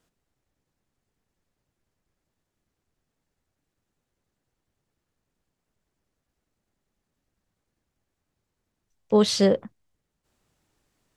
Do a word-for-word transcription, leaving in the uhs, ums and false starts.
不是，